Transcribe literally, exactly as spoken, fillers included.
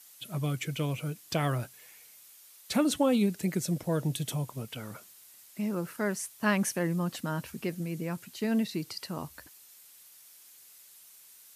about your daughter, Dara. Tell us why you think it's important to talk about Dara. Okay, well, first, thanks very much, Matt, for giving me the opportunity to talk.